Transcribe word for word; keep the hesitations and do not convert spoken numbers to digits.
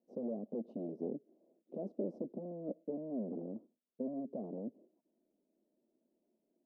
să le aprecieze și astfel să pună în umbră, în uitare,